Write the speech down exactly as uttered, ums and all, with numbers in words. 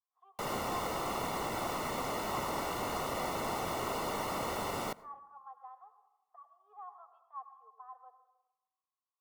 कार्यक्रममा जानु साह्रै राम्रो विचार थियो पार्वती।